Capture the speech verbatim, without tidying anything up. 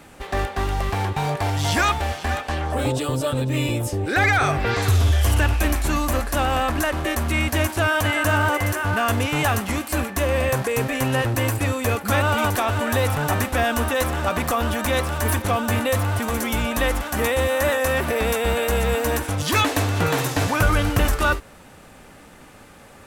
Yup. Ray Jones on the beat. Let go. Step into the club, let the D J turn it up. Now me and you today, baby, let me feel your cup. Make me calculate, I be permutate, I be conjugate. If it combinate, you will relate, yeah. Yup. We're in this club.